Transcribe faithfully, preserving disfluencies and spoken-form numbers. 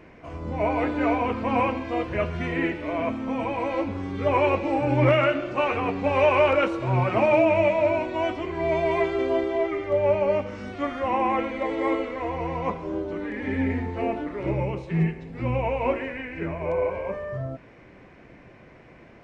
Voglia tanto che attiva fam, la purenta la foresta, l'ama tralla, tralla, trinca prosit gloria.